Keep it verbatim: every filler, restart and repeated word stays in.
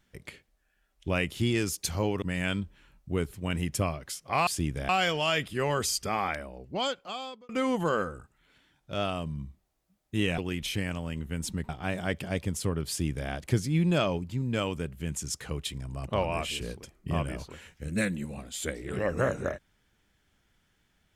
like, like he is total man with when he talks. I see that. I like your style. What a maneuver. Um, yeah, really channeling Vince McMahon. I, I I can sort of see that because you know you know that Vince is coaching him up oh, on this obviously. shit. You obviously. know, and then you want to say.